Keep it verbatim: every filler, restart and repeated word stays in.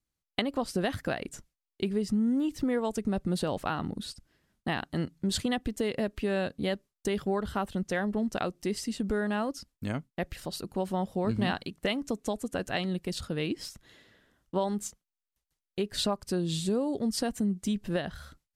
En ik was de weg kwijt. Ik wist niet meer wat ik met mezelf aan moest. Nou ja, en misschien heb je, te- heb je, je hebt tegenwoordig gaat er een term rond, de autistische burn-out. Ja. Heb je vast ook wel van gehoord. Mm-hmm. Nou ja, ik denk dat dat het uiteindelijk is geweest. Want ik zakte zo ontzettend diep weg.